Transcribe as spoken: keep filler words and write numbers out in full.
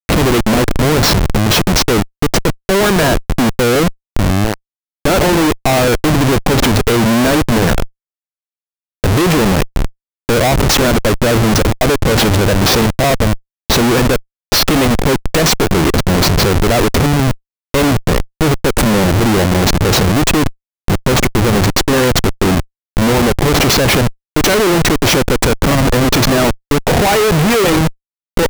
candidate Mike Morrison from Michigan State. It's the format, people. Not only are individual posters a nightmare, a visual nightmare, they're often surrounded by dozens of other posters that have the same problem, so you end up skimming quite desperately, as Morrison said, without retaining anything. Here's a clip from the video Morrison posted on YouTube, the poster presenter's experience with the normal poster session, which I will link to at the show notes dot com, and which is now required viewing for